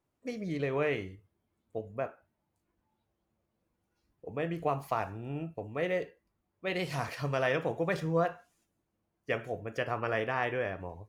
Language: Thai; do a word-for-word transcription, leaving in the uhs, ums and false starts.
ไม่มีเลยเว้ยผมแบบผมไม่มีความฝันผมไม่ได้ไม่ได้อยากทำอะไรแล้วผมก็ไม่รู้ว่าอย่างผมมันจะทำอะไรได้ด้วยอะหมอ